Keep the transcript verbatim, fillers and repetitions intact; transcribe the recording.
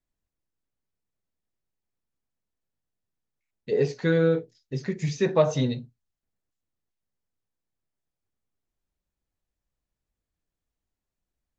Et est-ce que, est-ce que tu sais patiner?